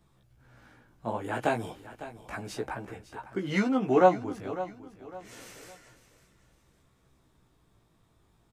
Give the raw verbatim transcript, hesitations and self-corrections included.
어, 야당이 당시에 반대했다. 그 이유는 뭐라고 보세요?